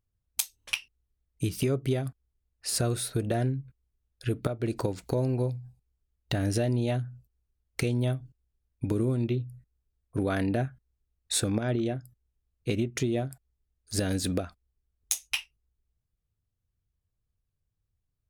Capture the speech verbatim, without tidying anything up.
Ethiopia, South Sudan, Republic of Congo, Tanzania, Kenya, Burundi, Rwanda, Somalia, Eritrea, Zanzibar.